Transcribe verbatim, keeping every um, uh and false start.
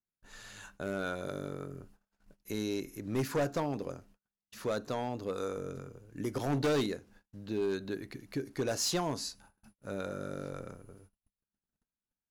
Euh, et, mais il faut attendre. Il faut attendre euh, les grands deuils de, de, que, que la science euh,